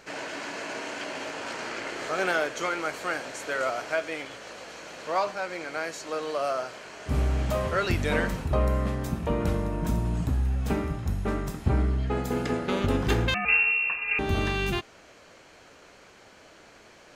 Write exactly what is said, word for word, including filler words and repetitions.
I'm gonna join my friends. They're uh, having, we're all having a nice little uh, early dinner.